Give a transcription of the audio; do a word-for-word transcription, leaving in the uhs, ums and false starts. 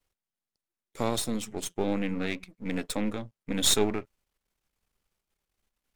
Parsons was born in Lake Minnetonka, Minnesota.